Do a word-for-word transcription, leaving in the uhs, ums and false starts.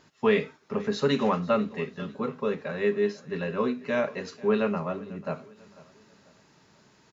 Fue profesor y comandante del Cuerpo de Cadetes de la Heroica Escuela Naval Militar.